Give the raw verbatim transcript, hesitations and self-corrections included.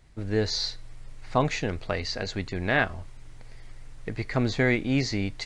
this function in place as we do now, it becomes very easy